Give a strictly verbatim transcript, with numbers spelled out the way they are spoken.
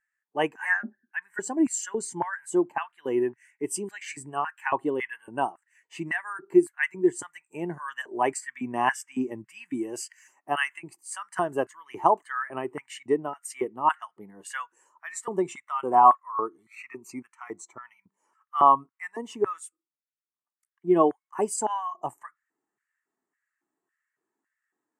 Like, I, I mean, for somebody so smart and so calculated, it seems like she's not calculated enough. She never, because I think there's something in her that likes to be nasty and devious, and I think sometimes that's really helped her, and I think she did not see it not helping her. So I just don't think she thought it out, or she didn't see the tides turning. Um, and then she goes, you know, I saw a... Fr-